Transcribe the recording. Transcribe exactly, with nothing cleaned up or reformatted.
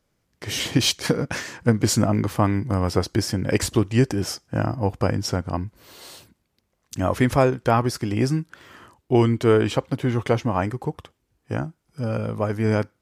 Geschichte ein bisschen angefangen, was das bisschen explodiert ist, ja, auch bei Instagram. Ja, auf jeden Fall, da habe ich es gelesen und äh, ich habe natürlich auch gleich mal reingeguckt, ja, äh, weil wir